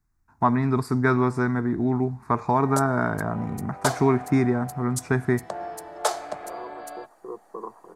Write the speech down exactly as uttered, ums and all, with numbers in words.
وعاملين دراسة جدوى زي ما بيقولوا، فالحوار ده يعني محتاج شغل كتير يعني، ولا انت شايف ايه؟